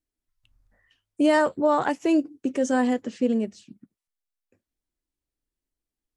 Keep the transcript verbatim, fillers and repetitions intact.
Yeah, well, I think because I had the feeling it's